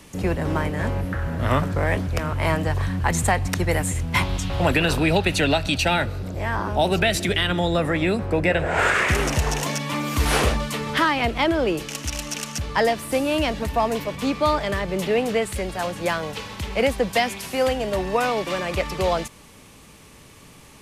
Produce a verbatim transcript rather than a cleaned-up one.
Cute and minor uh-huh. bird, you know, and uh, I decided to keep it as a pet. Oh my goodness, we hope it's your lucky charm. Yeah. All the best, you animal lover, you. Go get him. Hi, I'm Emily. I love singing and performing for people, and I've been doing this since I was young. It is the best feeling in the world when I get to go on